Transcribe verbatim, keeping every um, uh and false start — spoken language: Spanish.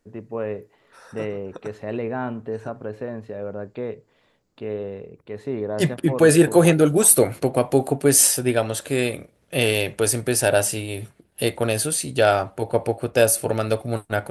tipo de, de que sea elegante esa presencia, de verdad que, que, que sí, Y, gracias y por, puedes ir por... cogiendo el gusto. Poco a poco, pues digamos que eh, puedes empezar así eh, con eso y ya poco a poco te vas formando como una